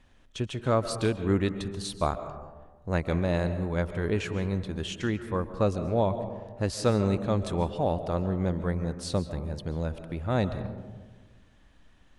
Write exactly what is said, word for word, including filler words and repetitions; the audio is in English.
Chichikov stood rooted to the spot, like a man who, after issuing into the street for a pleasant walk, has suddenly come to a halt on remembering that something has been left behind him.